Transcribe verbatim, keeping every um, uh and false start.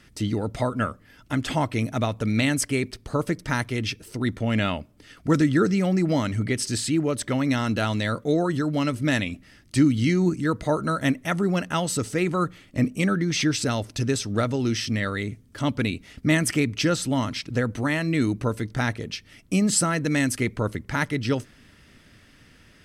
to your partner. I'm talking about the Manscaped Perfect Package three point oh. Whether you're the only one who gets to see what's going on down there or you're one of many, do you, your partner, and everyone else a favor and introduce yourself to this revolutionary company. Manscaped just launched their brand new Perfect Package. Inside the Manscaped Perfect Package, you'll